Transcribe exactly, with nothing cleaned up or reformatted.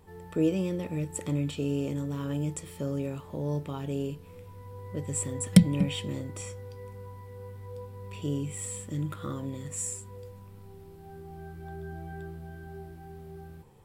breathing in the earth's energy and allowing it to fill your whole body with a sense of nourishment, peace, and calmness.